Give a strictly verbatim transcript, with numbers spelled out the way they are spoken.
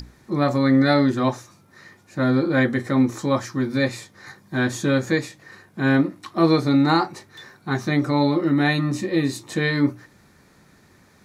levelling those off so that they become flush with this uh, surface. Um, other than that, I think all that remains is to